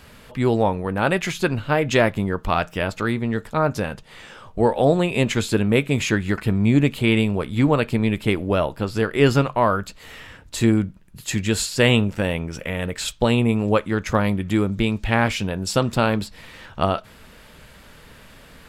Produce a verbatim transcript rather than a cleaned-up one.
you along. We're not interested in hijacking your podcast or even your content. We're only interested in making sure you're communicating what you want to communicate well, because there is an art to to just saying things and explaining what you're trying to do and being passionate. And sometimes uh,